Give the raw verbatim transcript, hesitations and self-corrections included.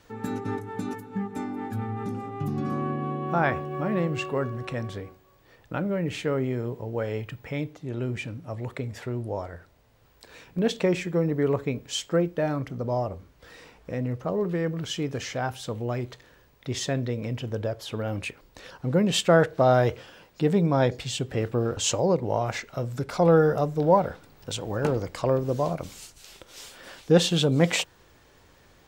Hi, my name is Gordon McKenzie, and I'm going to show you a way to paint the illusion of looking through water. In this case, you're going to be looking straight down to the bottom, and you'll probably be able to see the shafts of light descending into the depths around you. I'm going to start by giving my piece of paper a solid wash of the color of the water, as it were, or the color of the bottom. This is a mixture